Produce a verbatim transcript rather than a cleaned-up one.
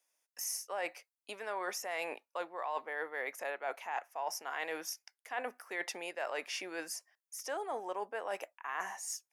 like, even though we're saying, like, we're all very, very excited about Cat False Nine, it was kind of clear to me that, like, she was still in a little bit, like, ass